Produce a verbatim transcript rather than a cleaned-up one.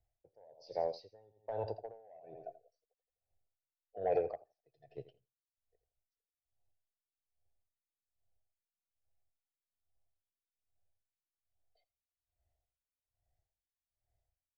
とは違う自然いっぱいのところを歩いたのが思い出深くて素敵な経験。